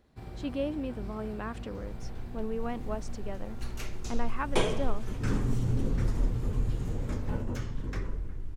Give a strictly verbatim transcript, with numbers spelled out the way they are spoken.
She gave me the volume afterwards, when we went west together, and I have it still.